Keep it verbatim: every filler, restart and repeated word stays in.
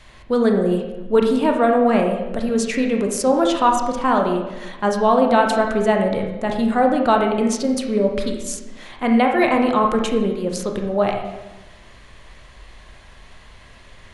Willingly would he have run away, but he was treated with so much hospitality as Wali Dad's representative that he hardly got an instant's real peace, and never any opportunity of slipping away.